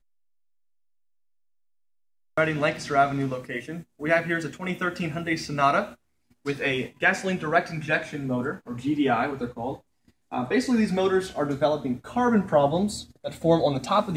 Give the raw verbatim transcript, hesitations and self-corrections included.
Regarding Lancaster Avenue location, we have here is a twenty thirteen Hyundai Sonata with a gasoline direct injection motor, or G D I, what they're called. Uh, basically, these motors are developing carbon problems that form on the top of the